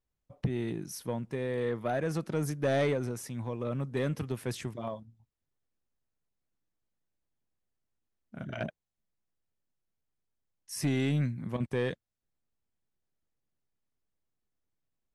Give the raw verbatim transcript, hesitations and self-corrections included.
vão ter várias outras ideias assim rolando dentro do festival. É, sim, vão ter.